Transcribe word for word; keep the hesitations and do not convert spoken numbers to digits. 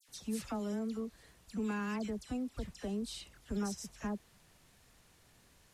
E falando de uma área tão importante para o nosso estado